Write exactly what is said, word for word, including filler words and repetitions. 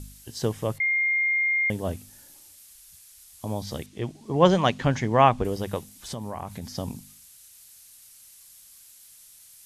it's so fucking like almost like it, it wasn't like country rock, but it was like a some rock and some